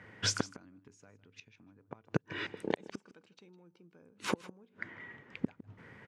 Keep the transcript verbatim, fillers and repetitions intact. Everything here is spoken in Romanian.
stând anumite site-uri și așa mai departe. Ai spus că petreceai mult timp pe forumuri? Da.